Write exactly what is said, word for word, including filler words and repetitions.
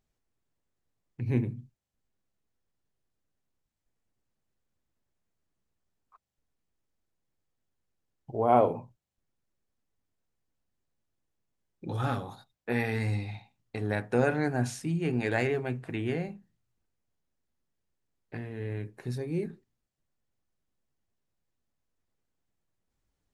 Wow, wow. Eh, en la torre nací, en el aire me crié. Eh, ¿qué seguir?